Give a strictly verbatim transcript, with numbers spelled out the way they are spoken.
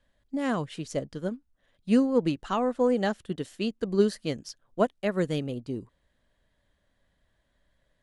"Now," she said to them, "you will be powerful enough to defeat the Blueskins, whatever they may do."